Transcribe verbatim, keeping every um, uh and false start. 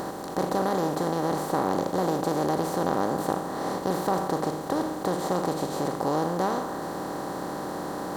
perché è una legge universale, la legge della risonanza, il fatto che tutto ciò che ci circonda